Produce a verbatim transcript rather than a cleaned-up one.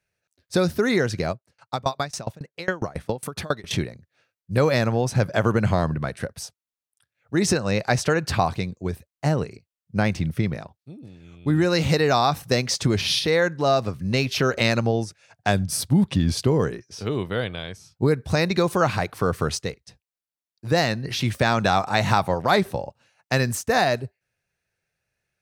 So three years ago, I bought myself an air rifle for target shooting. No animals have ever been harmed in my trips. Recently, I started talking with Ellie, nineteen female. Mm. We really hit it off thanks to a shared love of nature, animals, and spooky stories. Ooh, very nice. We had planned to go for a hike for a first date. Then she found out I have a rifle, and instead